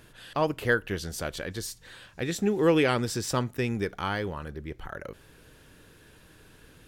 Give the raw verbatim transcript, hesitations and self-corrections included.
all the characters and such. I just, I just knew early on this is something that I wanted to be a part of.